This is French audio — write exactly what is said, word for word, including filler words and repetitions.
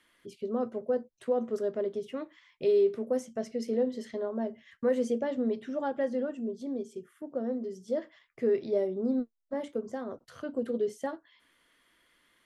Excuse-moi, pourquoi toi, on ne poserait pas la question? Et pourquoi c'est parce que c'est l'homme, ce serait normal? Moi, je sais pas, je me mets toujours à la place de l'autre, je me dis, mais c'est fou quand même de se dire qu'il y a une image comme ça, un truc autour de ça